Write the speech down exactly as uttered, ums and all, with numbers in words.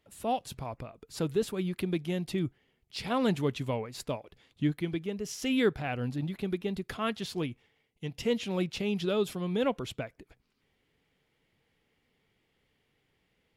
thoughts pop up. So this way you can begin to challenge what you've always thought. You can begin to see your patterns, and you can begin to consciously, intentionally change those from a mental perspective.